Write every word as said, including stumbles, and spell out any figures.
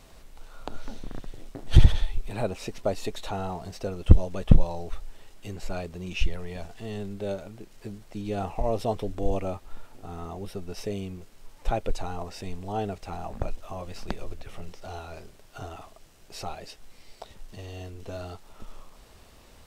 It had a six by six tile instead of the twelve by twelve inside the niche area, and uh, the, the uh, horizontal border uh, was of the same type of tile, the same line of tile, but obviously of a different uh, uh, size. And uh,